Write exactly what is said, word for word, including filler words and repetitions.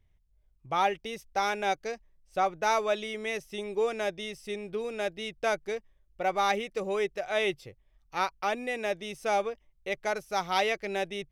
बाल्टिस्तानक शब्दावलीमे शिङ्गो नदी सिन्धु नदी तक प्रवाहित होइत अछि आ अन्य नदीसब एकर सहायक नदी थिक।